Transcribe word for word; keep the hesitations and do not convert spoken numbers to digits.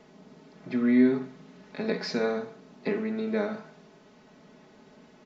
Uriel Alexa and Renada